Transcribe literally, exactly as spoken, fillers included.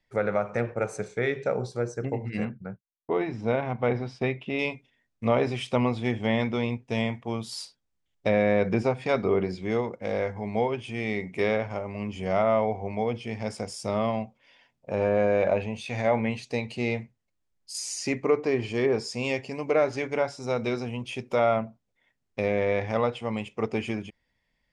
vai levar tempo para ser feita ou se vai ser pouco tempo, Uhum. né? Pois é, rapaz, eu sei que nós estamos vivendo em tempos é, desafiadores, viu? É, rumor de guerra mundial, rumor de recessão. É, a gente realmente tem que se proteger, assim. Aqui no Brasil, graças a Deus, a gente está relativamente protegido